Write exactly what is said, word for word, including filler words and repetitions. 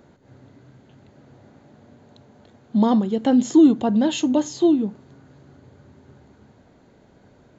мама я танцую под нашу босую